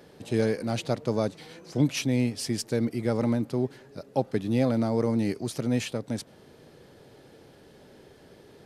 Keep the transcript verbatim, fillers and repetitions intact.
Naštartovať funkčný systém e-governmentu, opäť nie len na úrovni ústrednej štátnej správy,